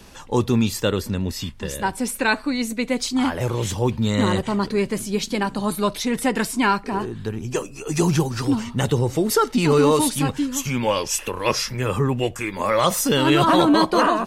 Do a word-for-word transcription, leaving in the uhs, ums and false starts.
O to mít starost nemusíte. Snad se strachuji zbytečně. Ale rozhodně. No, ale pamatujete si ještě na toho zlotřilce drsňáka? Dr... Jo, jo, jo, jo. No. Na toho fousatýho, jo, fousatýho. S, tím, s tím strašně hlubokým hlasem. Ano, jo. Ano, na toho.